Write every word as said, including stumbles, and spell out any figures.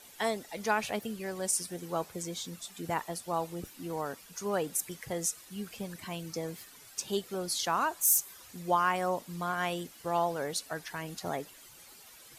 And Josh, I think your list is really well positioned to do that as well with your droids, because you can kind of take those shots while my brawlers are trying to like